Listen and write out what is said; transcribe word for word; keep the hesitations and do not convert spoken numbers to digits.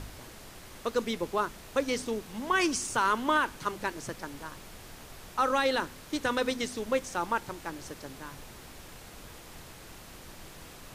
พระคัมภีร์บอกว่าพระเยซูไม่สามารถทำการอัศจรรย์ได้อะไรล่ะที่ทำให้พระเยซูไม่สามารถทำการอัศจรรย์ได้